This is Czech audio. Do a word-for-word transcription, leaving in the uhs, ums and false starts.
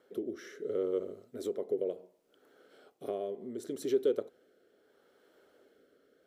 tu už e, nezopakovala. A myslím si, že to je tak.